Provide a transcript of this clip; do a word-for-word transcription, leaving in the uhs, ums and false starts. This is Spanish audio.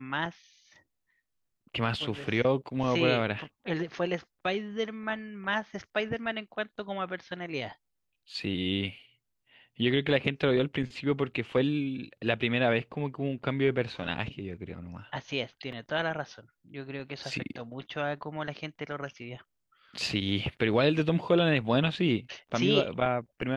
más... ¿Qué más pues, sufrió como sí, por ahora? El, fue el Spider-Man más Spider-Man en cuanto como a personalidad. Sí. Yo creo que la gente lo vio al principio porque fue el- la primera vez como que hubo un cambio de personaje, yo creo nomás. Así es, tiene toda la razón. Yo creo que eso Sí, afectó mucho a cómo la gente lo recibió. sí, pero igual el de Tom Holland es bueno, sí. Para mí va, Sí, va primero